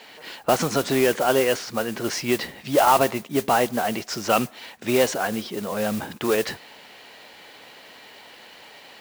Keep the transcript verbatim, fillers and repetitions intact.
Was uns natürlich als allererstes mal interessiert, wie arbeitet ihr beiden eigentlich zusammen? Wer ist eigentlich in eurem Duett